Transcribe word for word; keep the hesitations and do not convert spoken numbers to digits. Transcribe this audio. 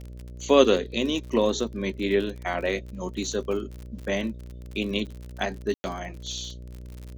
Further, any clause of material had a noticeable bend in it at the joints.